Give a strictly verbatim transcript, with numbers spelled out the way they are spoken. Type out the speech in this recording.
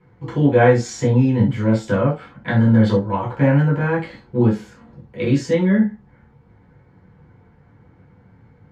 Pool guys singing and dressed up, and then there's a rock band in the back with a singer.